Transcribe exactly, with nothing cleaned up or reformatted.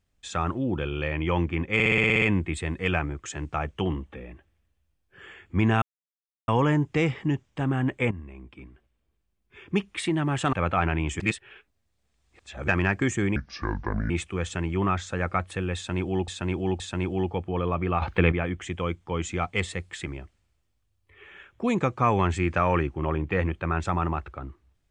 Saan uudelleen jonkin entisen elämyksen tai tunteen. Minä olen tehnyt tämän ennenkin. Miksi nämä sanat aina niin syvis? Mitä minä kysyin itseltäni istuessani junassa ja katsellessani ulksani ulksani ulkopuolella vilahtelevia yksitoikkoisia eseksimiä. Kuinka kauan siitä oli, kun olin tehnyt tämän saman matkan?